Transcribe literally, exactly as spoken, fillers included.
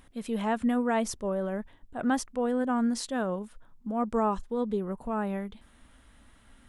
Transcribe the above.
If you have no rice boiler, but must boil it on the stove, more broth will be required.